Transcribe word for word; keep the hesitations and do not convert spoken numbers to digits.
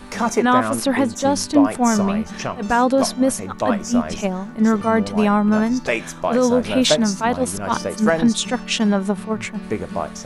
cut it An down officer has just informed me that Baldos missed a detail in regard to the armament or the location of vital spots in the construction of the fortress. Bigger bite